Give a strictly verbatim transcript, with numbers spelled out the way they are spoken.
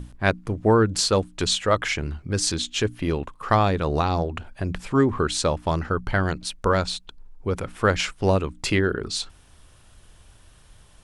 At the word self-destruction, Missus Chiffield cried aloud and threw herself on her parents' breast with a fresh flood of tears.